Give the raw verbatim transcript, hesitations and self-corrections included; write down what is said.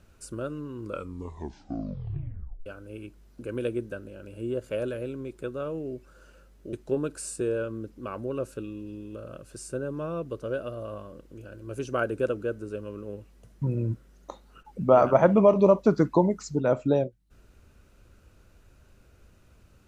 اسمان لانها يعني جميله جدا. يعني هي خيال علمي كده و... والكوميكس معموله في ال... في السينما بطريقه يعني ما فيش بعد كده بجد زي ما بنقول. مم. ب- يعني بحب برضو ربطة الكوميكس بالأفلام.